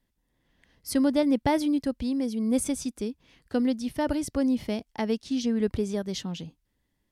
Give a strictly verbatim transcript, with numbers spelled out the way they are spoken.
Ce modèle n'est pas une utopie, mais une nécessité, comme le dit Fabrice Bonifay, avec qui j'ai eu le plaisir d'échanger.